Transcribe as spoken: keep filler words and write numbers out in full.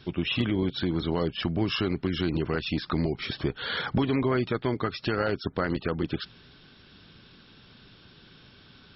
вот усиливаются и вызывают все большее напряжение в российском обществе. Будем говорить о том, как стирается память об этих